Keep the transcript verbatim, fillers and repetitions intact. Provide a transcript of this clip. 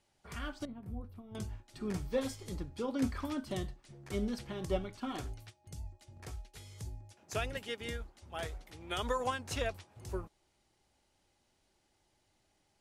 Perhaps they have more time to invest into building content in this pandemic time. So I'm going to give you my number one tip for